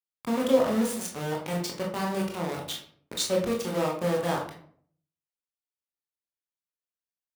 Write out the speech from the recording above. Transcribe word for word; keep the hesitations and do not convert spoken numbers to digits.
Commodore and Missus Burr entered the family carriage, which they pretty well filled up.